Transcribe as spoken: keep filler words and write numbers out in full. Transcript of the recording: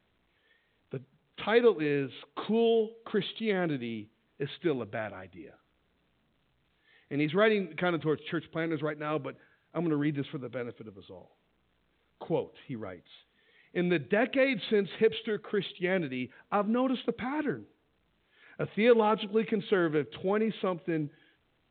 The title is Cool Christianity is Still a Bad Idea. And he's writing kind of towards church planners right now, but I'm going to read this for the benefit of us all. Quote, he writes, in the decades since hipster Christianity, I've noticed a pattern. A theologically conservative twenty-something